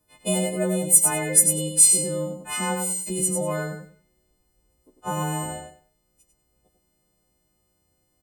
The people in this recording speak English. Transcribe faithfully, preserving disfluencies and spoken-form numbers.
And it really inspires me to have these more uh,